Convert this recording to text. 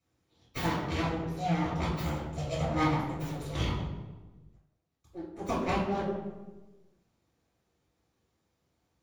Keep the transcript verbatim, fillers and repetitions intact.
maksudnya jaga keamanan maksudnya. Untuk naik nih